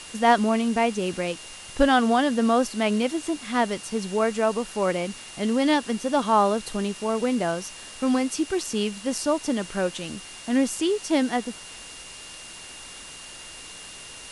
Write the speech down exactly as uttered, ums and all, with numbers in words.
That morning by daybreak, put on one of the most magnificent habits his wardrobe afforded, and went up into the hall of twenty-four windows, from whence he perceived the Sultan approaching, and received him at the